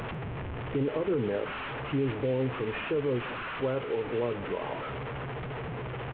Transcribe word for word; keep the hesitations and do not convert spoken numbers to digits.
In other myths, he is born from Shiva's sweat or blood drops.